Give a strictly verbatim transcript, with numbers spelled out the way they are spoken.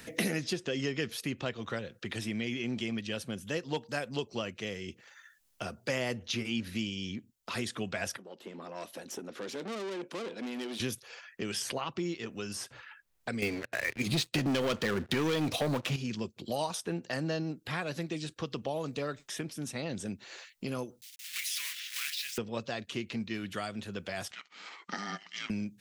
And it's just, a, you give Steve Pikiell credit because he made in-game adjustments. They look, that looked like a, a bad J V high school basketball team on offense in the first. There's no way to put it. I mean, it was just, it was sloppy. It was, I mean, you just didn't know what they were doing. Paul Mulcahy looked lost. And, and then, Pat, I think they just put the ball in Derek Simpson's hands. And, you know, we saw flashes of what that kid can do driving to the basket. And